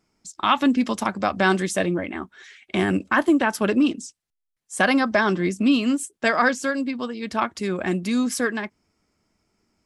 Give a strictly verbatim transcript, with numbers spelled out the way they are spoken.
Often people talk about boundary setting right now. And I think that's what it means. Setting up boundaries means there are certain people that you talk to and do certain activities